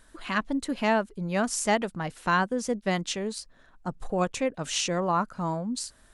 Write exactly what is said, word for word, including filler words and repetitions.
You happen to have in your set of My Father's Adventures a portrait of Sherlock Holmes?